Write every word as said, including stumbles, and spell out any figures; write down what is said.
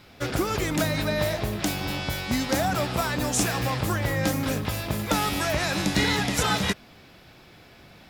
Cooking, baby, you better find yourself a friend. My friend, it's a